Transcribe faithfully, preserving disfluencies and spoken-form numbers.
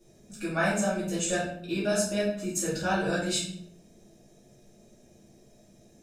gemeinsam mit der Stadt Ebersberg die zentralörtliche